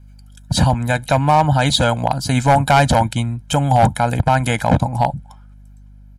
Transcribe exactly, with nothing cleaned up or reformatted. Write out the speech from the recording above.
尋日咁啱喺上環四方街撞見中學隔離班嘅舊同學